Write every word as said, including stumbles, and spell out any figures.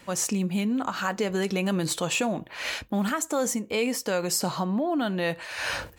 og slimhinden, og har derved ikke længere menstruation. Men hun har stadig sin æggestokke, så hormonerne